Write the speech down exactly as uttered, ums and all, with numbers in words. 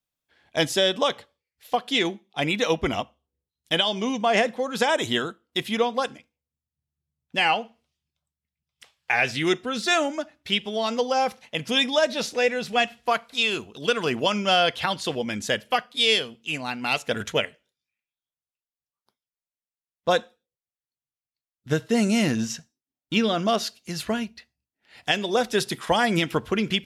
and said, look, fuck you. I need to open up and I'll move my headquarters out of here if you don't let me. Now, as you would presume, people on the left, including legislators, went, fuck you. Literally, one uh, councilwoman said, fuck you, Elon Musk, on her Twitter. But the thing is, Elon Musk is right. And the leftists decrying him for putting people